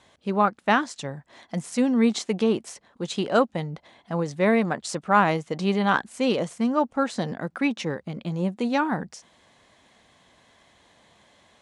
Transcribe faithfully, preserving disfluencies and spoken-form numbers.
He walked faster, and soon reached the gates, which he opened, and was very much surprised that he did not see a single person or creature in any of the yards.